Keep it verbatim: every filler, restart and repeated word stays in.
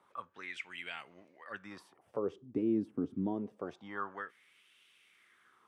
of Blaze were you at? Are these first days, first month, first year? Where?